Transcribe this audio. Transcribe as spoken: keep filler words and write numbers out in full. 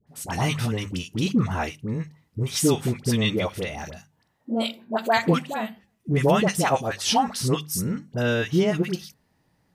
allein von den Gegebenheiten nicht so funktionieren wie auf der Erde. Nee, das war kein Fall. Wir wollen das ja auch als Chance nutzen, äh, hier wirklich